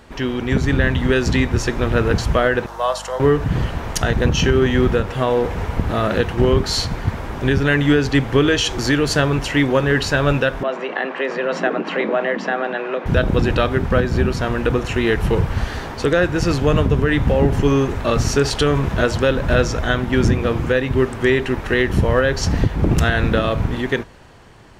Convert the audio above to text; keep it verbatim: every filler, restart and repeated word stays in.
To New Zealand U S D, the signal has expired in the last hour. I can show you that how uh, it works. New Zealand U S D bullish zero seven three one eight seven, that was the entry zero seven three one eight seven, and look, that was the target price zero seven three three eight four. So guys, this is one of the very powerful uh, system, as well as I'm using a very good way to trade forex, and uh, you can